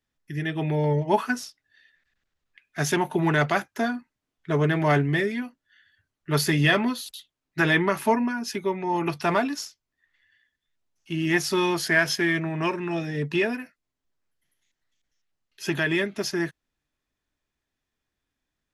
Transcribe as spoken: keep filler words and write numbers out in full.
que tiene como hojas. Hacemos como una pasta, la ponemos al medio, lo sellamos de la misma forma, así como los tamales, y eso se hace en un horno de piedra, se calienta, se